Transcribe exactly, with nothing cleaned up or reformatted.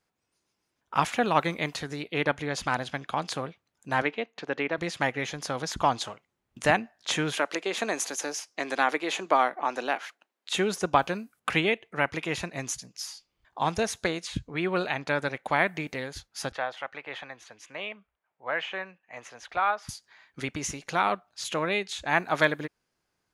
After logging into the A W S Management Console, navigate to the Database Migration Service console. Then choose Replication Instances in the navigation bar on the left. Choose the button Create Replication Instance. On this page, we will enter the required details such as replication instance name, version, instance class, V P C cloud, storage, and availability.